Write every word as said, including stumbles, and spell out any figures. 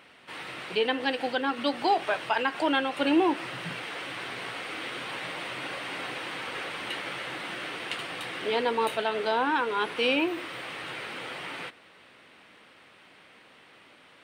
Hindi naman gani ko ganag dugo. Pa Paanak ko na no ko nimo. Yan ang mga palangga, ang ating